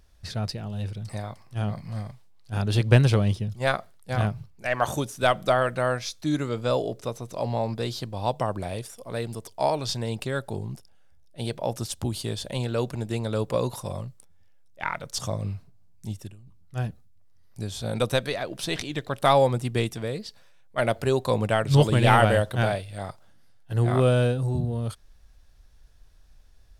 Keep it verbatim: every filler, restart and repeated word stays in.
administratie aanleveren. Ja, ja. Ja, ja. ja, dus ik ben er zo eentje. Ja, ja. ja. Nee, maar goed, daar, daar, daar sturen we wel op dat het allemaal een beetje behapbaar blijft. Alleen omdat alles in één keer komt. En je hebt altijd spoedjes en je lopende dingen lopen ook gewoon. Ja, dat is gewoon niet te doen. Nee. Dus uh, dat heb je op zich ieder kwartaal al met die B T W's. Maar in april komen daar dus nog al een jaarwerken bij. bij. Ja. En hoe... Ja. Uh, hoe uh,